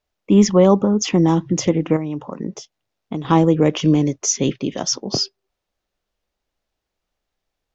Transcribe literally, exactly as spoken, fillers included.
These whaleboats are now considered very important and highly regimented safety vessels.